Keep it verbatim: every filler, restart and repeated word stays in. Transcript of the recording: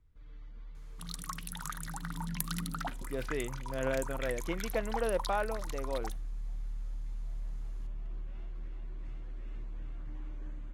Yo sí, no es la de Tomb Raider. ¿Qué indica el número de palo de gol?